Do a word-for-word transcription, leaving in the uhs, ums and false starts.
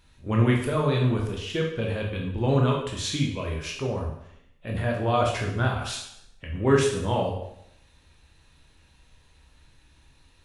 When we fell in with a ship that had been blown out to sea by a storm and had lost her mast, and worse than all,